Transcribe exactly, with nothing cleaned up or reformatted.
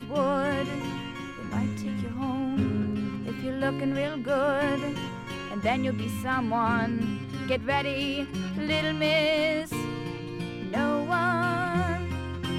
wood. They might take you home if you're looking real good, and then you'll be someone. Get ready, little miss. No one